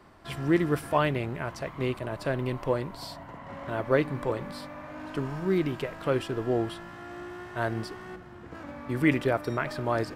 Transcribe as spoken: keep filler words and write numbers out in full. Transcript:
just really refining our technique and our turning in points and our braking points to really get close to the walls. And you really do have to maximise